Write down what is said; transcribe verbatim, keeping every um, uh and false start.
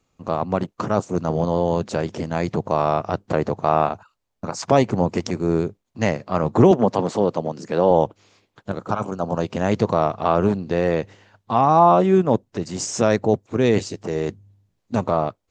なんかあんまりカラフルなものじゃいけないとかあったりとか、なんかスパイクも結局ね、あの、グローブも多分そうだと思うんですけど、なんかカラフルなものいけないとかあるんで、ああいうのって実際こうプレイしてて、なんか